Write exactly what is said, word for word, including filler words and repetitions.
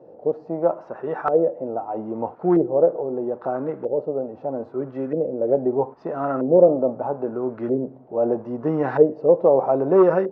kursiga saxiixaya in la cayimo kuwii hore oo la yaqaanay boqol soddon iyo shan aan soo jeedin in laga dhigo si aanan muran dambe hadda loo gelin waa la diidan yahay sababtoo waxa la leeyahay